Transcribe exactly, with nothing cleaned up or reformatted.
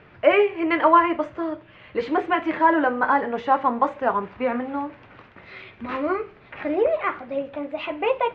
ايه هن اواعي بسطات. ليش ما سمعتي خاله لما قال انه شافها مبسطه وعم تبيع منه؟ ماما خليني اخذ هي الكنزه، حبيتك